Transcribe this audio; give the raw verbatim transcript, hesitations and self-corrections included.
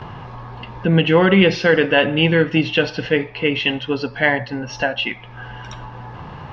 The majority asserted that neither of these justifications was apparent in the statute.